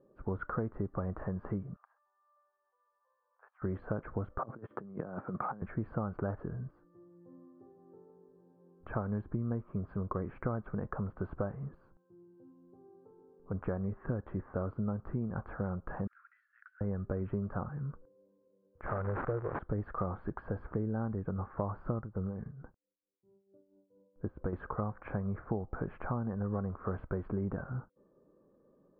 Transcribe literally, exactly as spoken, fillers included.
was created by intense heat. This research was published in the Earth and Planetary Science Letters. China has been making some great strides when it comes to space. On January third, two thousand nineteen, at around ten twenty-six a m Beijing time, China's robot spacecraft successfully landed on the far side of the moon. The spacecraft Chang'e four puts China in the running for a space leader.